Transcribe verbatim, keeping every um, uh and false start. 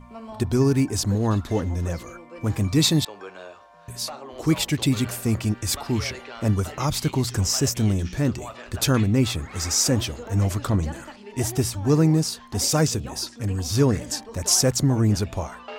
Stability is more important than ever. When conditions quick strategic thinking is crucial, and with obstacles consistently impending, determination is essential in overcoming them. It's this willingness, decisiveness, and resilience that sets Marines apart.